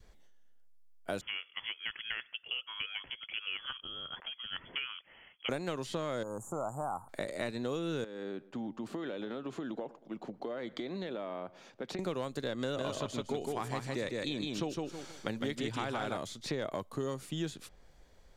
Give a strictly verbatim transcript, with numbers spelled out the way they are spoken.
Altså, hvordan når du så øh, sidder her, er, er det noget, øh, du, du føler, eller noget, du føler, du godt vil kunne gøre igen, eller hvad tænker du om det der med, med at så, så gå fra at have de der en, to, man virkelig highlighter, og så til at køre fire...